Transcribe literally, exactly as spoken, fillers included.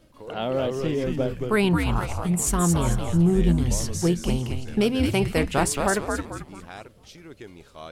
All right, see you, everybody. Brain fog, insomnia, moodiness, weight gain. Maybe you think they're just part of